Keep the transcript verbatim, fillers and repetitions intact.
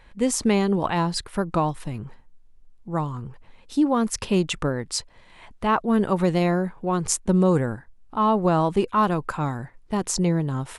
This man will ask for golfing. Wrong. He wants cage birds. That one over there wants the motor. Ah, well, the auto car. That's near enough.